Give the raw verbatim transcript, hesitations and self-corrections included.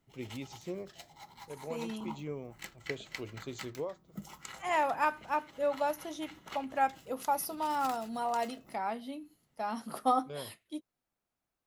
preguiça, assim, né? É bom Sim. a gente pedir um, um fast food. Não sei se você gosta. É, a, a, eu gosto de comprar. Eu faço uma, uma laricagem, tá? Com a, é. que